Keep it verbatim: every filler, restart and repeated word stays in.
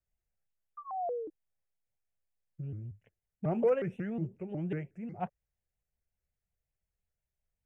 Hmm. Ben bu arada şeyi unuttum. Onu da ekleyeyim.